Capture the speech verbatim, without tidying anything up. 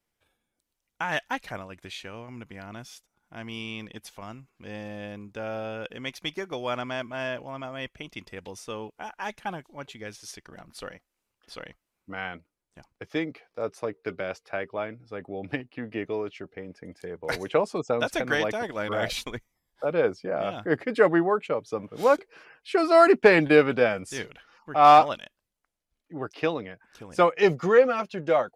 I I kind of like the show. I'm gonna be honest. I mean, it's fun and uh, it makes me giggle when I'm at my while I'm at my painting table. So I, I kind of want you guys to stick around. Sorry, sorry. Man, Yeah. I think that's like the best tagline. It's like, we'll make you giggle at your painting table, which also sounds That's a kind of great like a tagline, threat. actually. That is, yeah. Yeah. Good job. We workshopped something. Look, show's already paying dividends. Dude, we're Uh, killing it. we're killing it. Killing it. So if Grim After Dark